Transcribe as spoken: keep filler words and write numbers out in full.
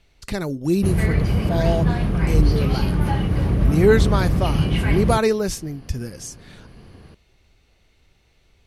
kind of waiting for it to fall in your lap. And here's my thought for anybody listening to this.